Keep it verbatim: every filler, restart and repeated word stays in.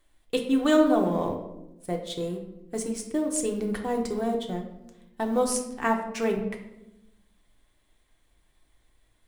"If you will know all," said she, as he still seemed inclined to urge her, "I must have drink."